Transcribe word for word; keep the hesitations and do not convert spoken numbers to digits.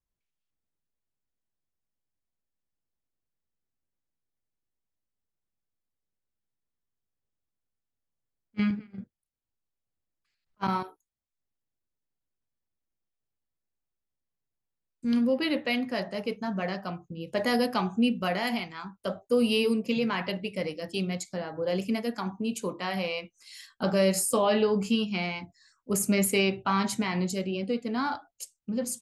हुँ, हुँ। हाँ। हुँ, वो भी डिपेंड करता है कितना बड़ा कंपनी है। पता है, अगर कंपनी बड़ा है ना, तब तो ये उनके लिए मैटर भी करेगा कि इमेज खराब हो रहा है। लेकिन अगर कंपनी छोटा है, अगर सौ लोग ही हैं, उसमें से पांच मैनेजर ही हैं, तो इतना मतलब